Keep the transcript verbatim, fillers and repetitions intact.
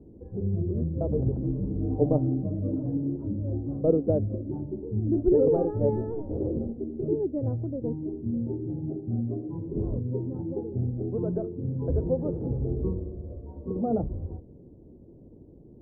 Apa itu? Omah. Barusan. Belum kemarin kan. Ini ngejalan aku deh guys. Gus ajak, ajak gue Gus. Kemana?